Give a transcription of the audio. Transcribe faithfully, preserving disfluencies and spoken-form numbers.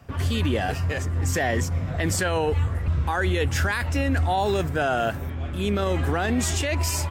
Wikipedia says. And so, are you attracting all of the emo grunge chicks?